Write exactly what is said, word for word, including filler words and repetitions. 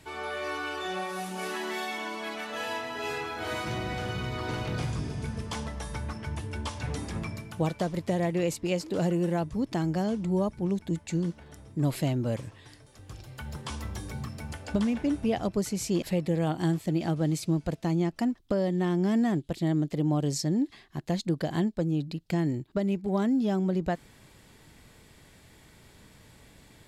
Warta Berita Radio S B S untuk hari Rabu tanggal dua puluh tujuh November. Pemimpin pihak oposisi federal Anthony Albanese mempertanyakan penanganan Perdana Menteri Morrison atas dugaan penyidikan penipuan yang melibat